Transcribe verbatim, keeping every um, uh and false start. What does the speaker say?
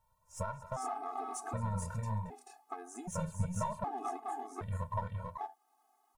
Sagt was, das können wir nicht. Weil sie sich mit lauter Musik für ihre Kopf, ihre Kopf.